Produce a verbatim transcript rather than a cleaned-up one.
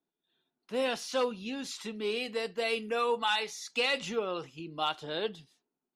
"They're so used to me that they know my schedule," he muttered.